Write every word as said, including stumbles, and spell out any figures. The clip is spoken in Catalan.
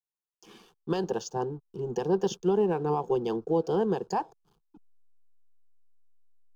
Mentrestant, l'Internet Explorer anava guanyant quota de mercat.